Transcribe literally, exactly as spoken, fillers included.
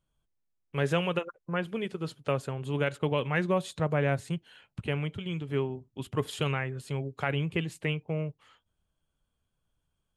Mas é uma das áreas mais bonitas do hospital, assim, é um dos lugares que eu go- mais gosto de trabalhar, assim, porque é muito lindo ver o- os profissionais, assim, o carinho que eles têm com